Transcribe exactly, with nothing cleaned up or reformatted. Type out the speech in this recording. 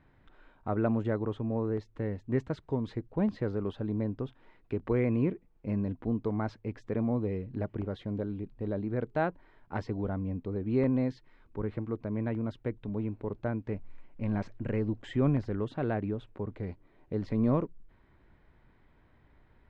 Hablamos ya grosso modo de, este, de estas consecuencias de los alimentos que pueden ir en el punto más extremo de la privación de, de la libertad, aseguramiento de bienes. Por ejemplo, también hay un aspecto muy importante en las reducciones de los salarios, porque el señor